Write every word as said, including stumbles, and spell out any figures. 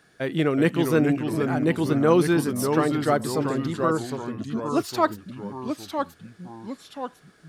Uh, you know, nickels, uh, you know, and, nickels and uh, nickels and noses. It's trying to drive to something deeper. Let's talk. Let's talk. Let's talk.